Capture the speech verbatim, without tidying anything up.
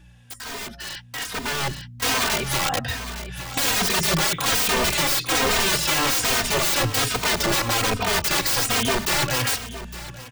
It's a great question because it always seems that it's so difficult to remember politics as the U K.